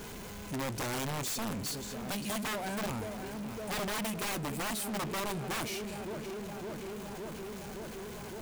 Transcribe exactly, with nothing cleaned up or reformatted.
You will die in your sins. The evil am I. Almighty God, the voice from the burning bush.